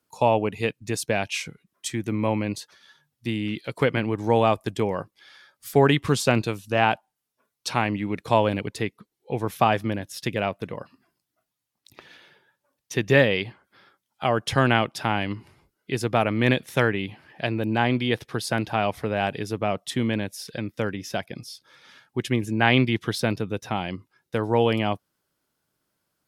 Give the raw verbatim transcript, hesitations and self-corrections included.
call would hit dispatch to the moment the equipment would roll out the door. forty percent of that time you would call in, it would take over five minutes to get out the door. Today, our turnout time is about a minute thirty, and the ninetieth percentile for that is about two minutes and thirty seconds, which means ninety percent of the time they're rolling out